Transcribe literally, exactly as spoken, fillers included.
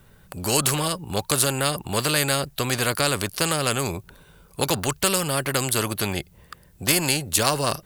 గోధుమ, మొక్కజొన్న మొదలైన తొమ్మిది రకాల విత్తనాలను ఒక బుట్టలో నాటడం జరుగుతుంది. దీన్ని జావా